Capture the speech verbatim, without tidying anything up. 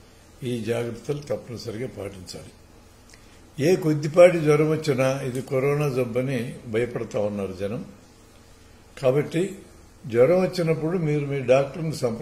ఈ జాగ్రత్తలు తప్పనిసరిగా పాటించాలి. ఏ కొద్దిపాటి జ్వరం వచ్చినా ఇది కరోనా జబ్బని భయపడతా ఉన్నారు జనం. కాబట్టి జ్వరం వచ్చినప్పుడు మీరు మీ డాక్టర్ని సంప్రదించాలి.